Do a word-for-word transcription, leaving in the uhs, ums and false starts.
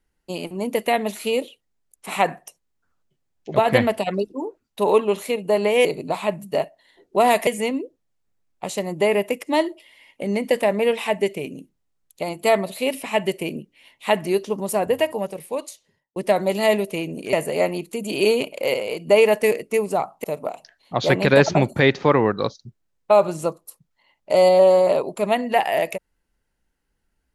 ان انت تعمل خير في حد، وبعد اوكي. ما تعمله تقول له الخير ده لا لحد ده، وهكذا عشان الدايرة تكمل، ان انت تعمله لحد تاني. يعني تعمل خير في حد تاني، حد يطلب مساعدتك وما ترفضش وتعملها له تاني كذا، يعني يبتدي ايه، آه، الدايرة ت- توزع اكتر بقى. عشان يعني انت كده اسمه عملت، paid forward اصلا. اه بالظبط. آه وكمان لا